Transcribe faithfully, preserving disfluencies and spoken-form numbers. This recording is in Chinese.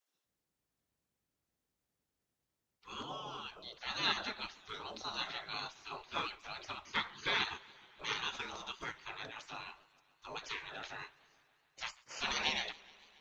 哦，你觉得这个房子的这个送葬折旧挺快，买了房子的话，可能就是怎么讲呢？就是四年内